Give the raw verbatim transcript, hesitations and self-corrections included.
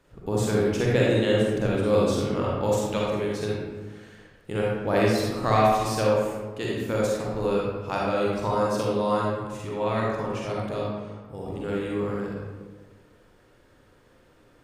Also check out the Nancy tab as well. There's some uh, awesome documents and, you know, ways to craft yourself, get your first couple of high value clients online if you are a contractor or, you know, you are a